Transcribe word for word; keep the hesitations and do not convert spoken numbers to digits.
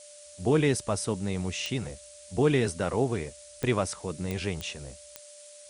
Более способные мужчины, более здоровые, превосходные женщины.